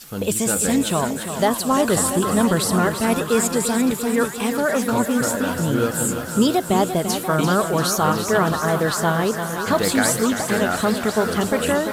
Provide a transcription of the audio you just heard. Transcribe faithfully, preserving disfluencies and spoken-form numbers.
It's essential. That's why the Sleep Number Smart Bed is designed for your ever-evolving sleep needs. Need a bed that's firmer or softer on either side? Helps you sleep at a comfortable temperature?